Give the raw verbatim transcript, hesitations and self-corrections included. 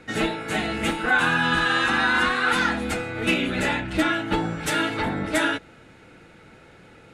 Make me cry. Give me that cunt, cunt, cunt.